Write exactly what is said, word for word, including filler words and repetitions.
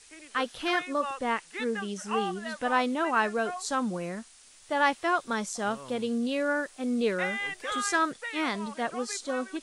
I can't look back through these leaves, but I know I wrote somewhere that I felt myself getting nearer and nearer to some end that was still hidden.